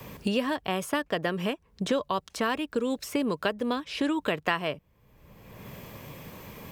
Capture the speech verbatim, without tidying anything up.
यह ऐसा कदम है जो औपचारिक रूप से मुकदमा शुरू करता है।